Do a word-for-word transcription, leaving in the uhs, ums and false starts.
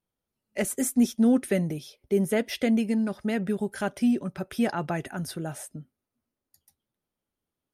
Es ist nicht notwendig, den Selbstständigen noch mehr Bürokratie und Papierarbeit anzulasten.